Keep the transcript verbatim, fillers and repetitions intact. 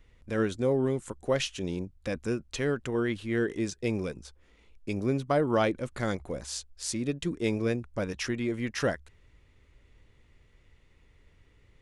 There is no room for questioning that the territory here is England's. England's by right of conquest, ceded to England by the Treaty of Utrecht.